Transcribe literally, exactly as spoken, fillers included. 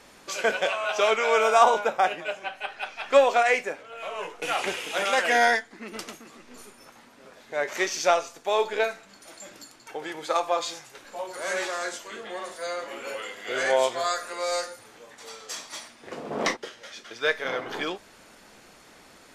Zo doen we dat altijd. Kom, we gaan eten. Oh, nou, lekker. Kijk, gisteren zaten ze te pokeren. Of wie moest afwassen. Hey guys, goedemorgen. Goedemorgen. Smakelijk. Is lekker, Michiel.